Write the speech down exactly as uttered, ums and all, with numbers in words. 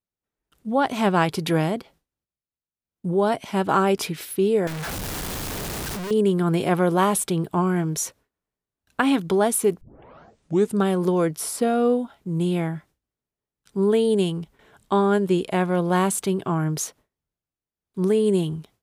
What have I to dread? What have I to fear? Leaning on the everlasting arms, I have blessed with my Lord so near. Leaning on the everlasting arms, leaning